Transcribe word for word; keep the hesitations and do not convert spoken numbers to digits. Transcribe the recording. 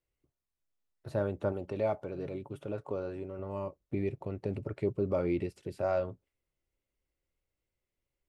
O sea, eventualmente le va a perder el gusto a las cosas y uno no va a vivir contento porque pues va a vivir estresado.